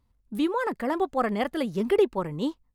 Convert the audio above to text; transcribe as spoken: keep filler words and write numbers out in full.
விமானம் கிளம்பப் போற நேரத்துல எங்கடி போற நீ?